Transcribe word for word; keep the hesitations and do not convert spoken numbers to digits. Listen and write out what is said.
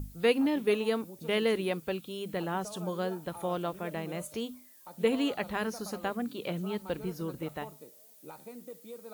Wegener William डेलरिएम्पल की the last Mughal the fall of a dynasty Delhi अठारह सौ सत्तावन की अहमियत पर भी जोर देता है।